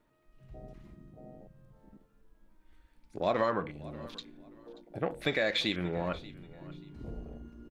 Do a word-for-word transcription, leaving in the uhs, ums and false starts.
A lot of armor gain. I don't think I actually even want